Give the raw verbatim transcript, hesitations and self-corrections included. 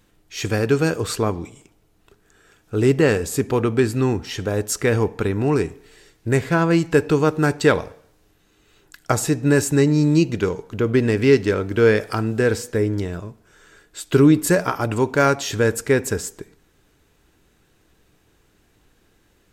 Švédové oslavují. Lidé si podobiznu švédského primuly nechávají tetovat na těla. Asi dnes není nikdo, kdo by nevěděl, kdo je Anders Tegnell, strůjce a advokát švédské cesty.